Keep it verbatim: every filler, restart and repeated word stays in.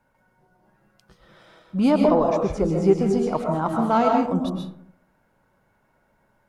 Bierbauer spezialisierte sich auf Nervenleiden und